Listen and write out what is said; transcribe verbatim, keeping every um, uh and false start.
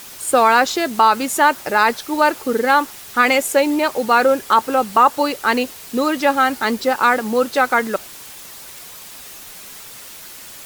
सोळाशे बावीसांत राजकुंवर खुर्राम हाणें सैन्य उबारून आपलो बापूय आनी नूरजहान हांचे आड मोर्चा काडलो.